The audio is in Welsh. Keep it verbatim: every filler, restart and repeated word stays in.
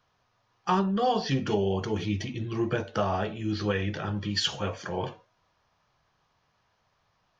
Anodd yw dod o hyd i unrhyw beth da i'w ddweud am fis Chwefror.